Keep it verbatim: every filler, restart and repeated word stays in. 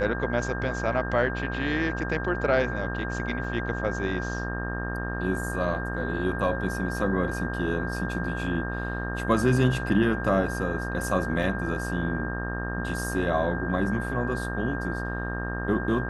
Ele começa a pensar na parte de que tem por trás, né? O que que significa fazer isso. Exato, cara. E eu tava pensando nisso agora, assim, que é no sentido de... Tipo, às vezes a gente cria, tá, essas, essas metas, assim, de ser algo, mas no final das contas, eu, eu